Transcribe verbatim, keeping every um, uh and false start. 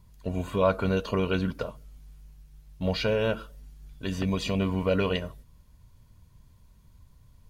On vous fera connaître le résultat. Mon cher, les émotions ne vous valent rien.